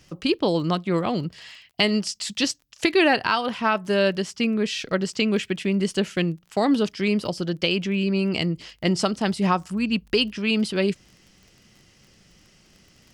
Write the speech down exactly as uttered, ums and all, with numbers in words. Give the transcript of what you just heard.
people, not your own. And to just figure that out, have the distinguish or distinguish between these different forms of dreams, also the daydreaming, and and sometimes you have really big dreams where you